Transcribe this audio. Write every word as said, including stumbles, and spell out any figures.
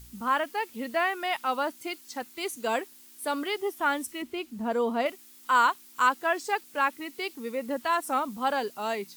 भारतक हृदयमे अवस्थित छत्तीसगढ़ समृद्ध सांस्कृतिक धरोहरि आ आकर्षक प्राकृतिक विविधतासँ भरल अछि।